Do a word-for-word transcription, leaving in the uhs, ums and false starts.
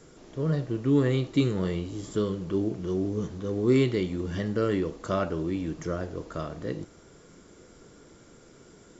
don't have to do anything [what] it's the the the the way that you handle your car the way you drive your car that